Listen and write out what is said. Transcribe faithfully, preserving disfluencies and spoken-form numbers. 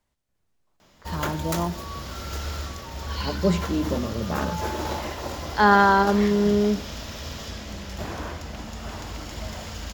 Cadono. Troppo schifo, ma va bene. Um...